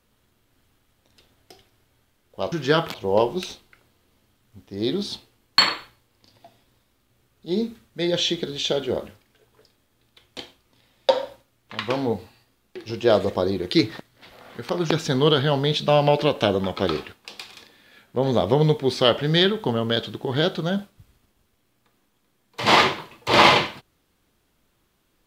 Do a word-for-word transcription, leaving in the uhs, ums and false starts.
Quatro de quatro ovos inteiros. E meia xícara de chá de óleo. Então, vamos judiar do aparelho aqui. Eu falo que a cenoura realmente dá uma maltratada no aparelho. Vamos lá, vamos no pulsar primeiro, como é o método correto, né?